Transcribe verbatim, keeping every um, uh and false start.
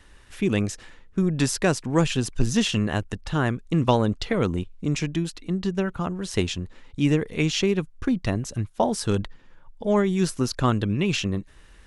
feelings, who discussed Russia's position at the time, involuntarily introduced into their conversation either a shade of pretense and falsehood or useless condemnation.